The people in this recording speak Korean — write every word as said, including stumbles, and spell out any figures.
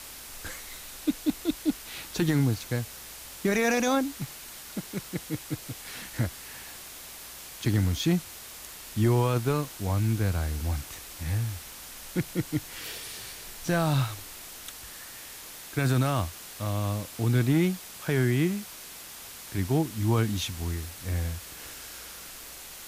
최경문 씨가요. 요리요리원. 최경문 씨, You are the one that I want. 예. 자, 그나저나 어, 오늘이 화요일 그리고 유월 이십오일. 예.